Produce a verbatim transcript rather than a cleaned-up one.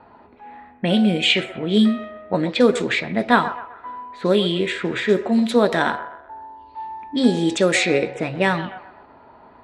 美女是福音，我们救主神的道，所以属世工作的意义就是怎样